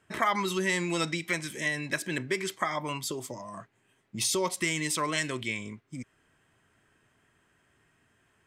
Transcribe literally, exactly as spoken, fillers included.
Problems with him on the defensive end. That's been the biggest problem so far. You saw it today in this Orlando game. He